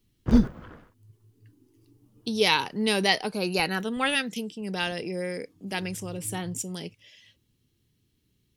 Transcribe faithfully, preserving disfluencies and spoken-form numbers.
Yeah, no, that okay, yeah, now the more that I'm thinking about it, you're that makes a lot of sense, and, like